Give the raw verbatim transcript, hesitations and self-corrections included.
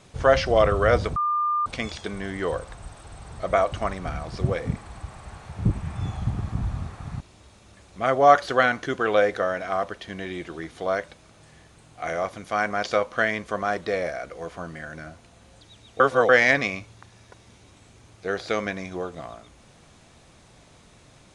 freshwater reservoir, Kingston, New York, about twenty miles away. My walks around Cooper Lake are an opportunity to reflect. I often find myself praying for my dad, or for Myrna, or for Annie. There are so many who are gone.